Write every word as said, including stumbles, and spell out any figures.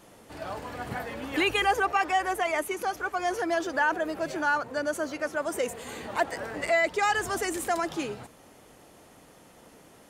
Cliquem nas propagandas aí, assistam as propagandas para me ajudar, para me continuar dando essas dicas para vocês. Até, é, que horas vocês estão aqui?